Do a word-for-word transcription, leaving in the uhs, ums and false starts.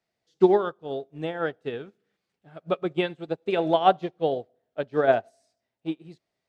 historical narrative, uh, but begins with a theological address. He, he's